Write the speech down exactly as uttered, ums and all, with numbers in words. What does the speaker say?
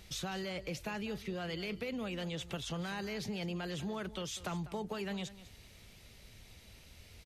Al estadio Ciudad de Lepe no hay daños personales ni animales muertos, tampoco hay daños